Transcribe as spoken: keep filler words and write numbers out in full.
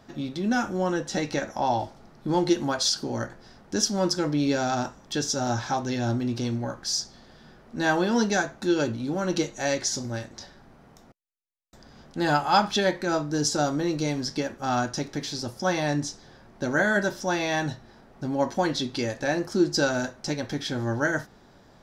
You do not want to take at all. You won't get much score. This one's going to be uh, just uh, how the uh, minigame works. Now, we only got good. You want to get excellent. Now, object of this uh, minigame is get uh, take pictures of flans. The rarer the flan, the more points you get. That includes uh, taking a picture of a rare.